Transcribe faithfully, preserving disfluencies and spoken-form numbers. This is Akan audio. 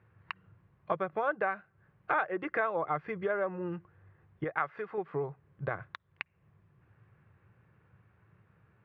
Ɔpɛpɔw da a edi kan wɔ afe biara mu yɛ afe foforo da.